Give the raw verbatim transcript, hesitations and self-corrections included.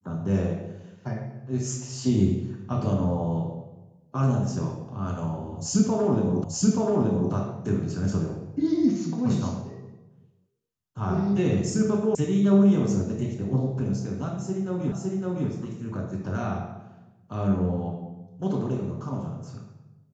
たんで、はい。ですし、あとあの、あれなんですよ。あの、スーパーボールでも、スーパーボールでも歌ってるんですよね、それを。えー、すごいっ確か。すね。えはい。で、ー、スーパーボール、セリーナ・ウィリアムズが出てきて踊ってるんですけど、なんでセリーナ・ウィリアムズ、セリーナ・ウィリアムズできてるかって言ったら、あの、元ドレイクの彼女なんですよ。